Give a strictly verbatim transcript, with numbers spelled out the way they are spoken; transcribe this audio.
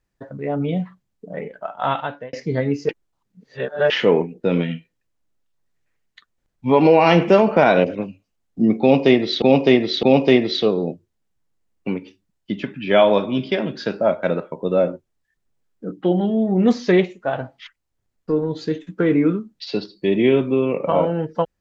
abrir a minha. Aí, A, a tese que já iniciei. É, Show também. Vamos lá então, cara. Me conta aí do seu, conta aí do seu, conta aí do seu, como é que, que tipo de aula? Em que ano que você tá, cara, da faculdade? Eu tô no, no sexto, cara. Tô no sexto período. Sexto período. Ah, São, são